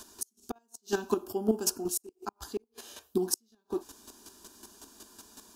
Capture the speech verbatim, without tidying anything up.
pas si j'ai un code promo parce qu'on le sait après. Donc si j'ai un code